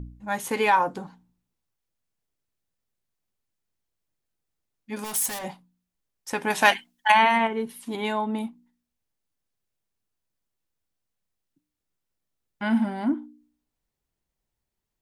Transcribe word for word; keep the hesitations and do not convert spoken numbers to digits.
Vai seriado. E você? Você prefere série, filme? Uhum.